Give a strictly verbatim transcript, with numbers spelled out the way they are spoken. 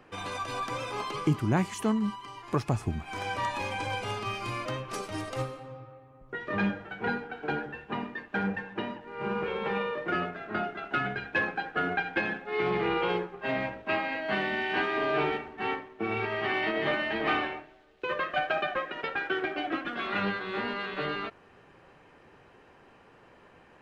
Ή τουλάχιστον προσπαθούμε.